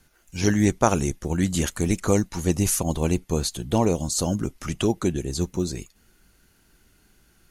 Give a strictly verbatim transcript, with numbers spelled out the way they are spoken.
Je lui ai parlé pour lui dire que l'école pouvait défendre les postes dans leur ensemble plutôt que de les opposer.